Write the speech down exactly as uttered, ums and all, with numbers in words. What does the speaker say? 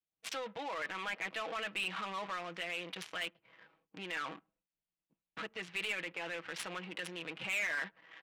so bored. I'm like, I don't want to be hungover all day and just like, you know, put this video together for someone who doesn't even care.